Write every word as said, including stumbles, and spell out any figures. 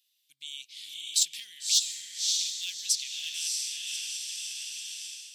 would be superior. So, you know, why risk it? Why not?